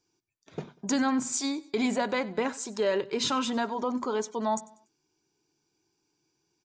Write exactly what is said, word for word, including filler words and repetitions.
De Nancy, Elizabeth Behr-Sigel échange une abondante correspondance.